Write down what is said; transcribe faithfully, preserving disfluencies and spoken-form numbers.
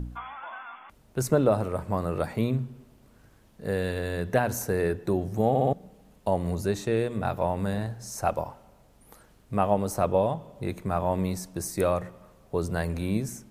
بسم الله الرحمن الرحیم. درس دوم، آموزش مقام صبا. مقام صبا یک مقامی است بسیار حزن‌انگیز